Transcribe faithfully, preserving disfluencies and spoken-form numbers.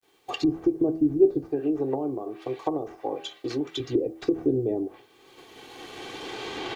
Auch die stigmatisierte Therese Neumann von Connersreuth besuchte die Äbtissin mehrmals.